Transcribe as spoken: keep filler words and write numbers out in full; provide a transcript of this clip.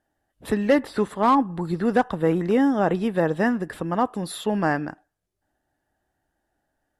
Tella-d tuffɣa n ugdud aqbayli ɣer yiberdan deg temnaḍt n Ṣṣumam.